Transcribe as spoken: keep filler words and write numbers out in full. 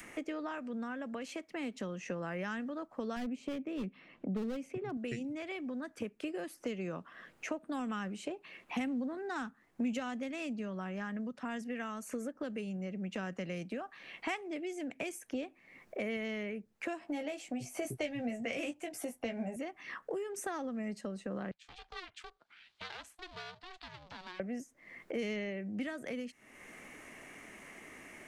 ediyorlar. Bunlarla baş etmeye çalışıyorlar. Yani bu da kolay bir şey değil. Dolayısıyla beyinleri buna tepki gösteriyor. Çok normal bir şey. Hem bununla mücadele ediyorlar. Yani bu tarz bir rahatsızlıkla beyinleri mücadele ediyor. Hem de bizim eski e, köhneleşmiş sistemimizde, eğitim sistemimize uyum sağlamaya çalışıyorlar. Çocuklar çok yani aslında mağdur durumdalar. Biz e, biraz eleştiriyoruz.